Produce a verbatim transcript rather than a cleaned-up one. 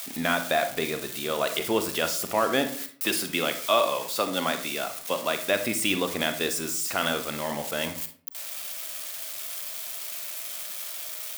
not that big of a deal. Like, if it was the Justice Department, this would be like, uh-oh, something might be up. But, like, the F T C looking at this is kind of a normal thing.